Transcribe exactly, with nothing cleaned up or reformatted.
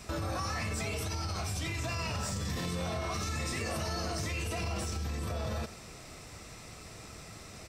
My Jesus, Jesus, Jesus, Jesus.